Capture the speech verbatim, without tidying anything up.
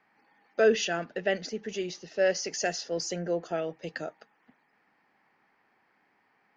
Beauchamp eventually produced the first successful single-coil pickup.